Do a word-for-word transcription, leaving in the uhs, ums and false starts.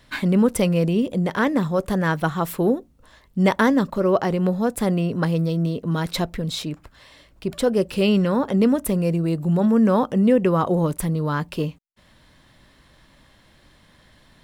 Nĩ mũteng'eri na anahotana thahabu na anakorwo arĩ mũhotani mahenya-inĩ ma championship. Kipchoge Keino nĩ mũteng'eri wĩ ngumo mũno nĩ ũndũ wa ũhotani wake.